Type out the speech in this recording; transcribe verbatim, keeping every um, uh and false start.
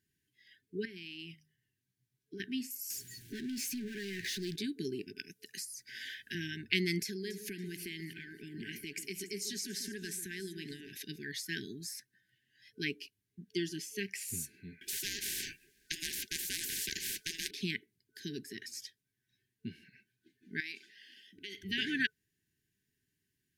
way, let me let me see what I actually do believe about this, um, and then to live from within our own ethics. It's it's just a sort of a siloing off of ourselves. Like there's a sex mm-hmm. can't coexist, mm-hmm. right? And that one